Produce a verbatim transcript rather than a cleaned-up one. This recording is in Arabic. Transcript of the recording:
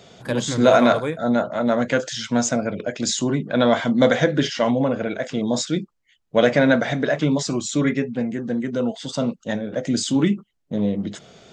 اكلات بص، من لا، بلاد انا عربيه؟ انا انا ما اكلتش مثلا غير الاكل السوري. انا ما بحب- ما بحبش عموما غير الاكل المصري. ولكن انا بحب الاكل المصري والسوري جدا جدا جدا، وخصوصا يعني الاكل السوري. يعني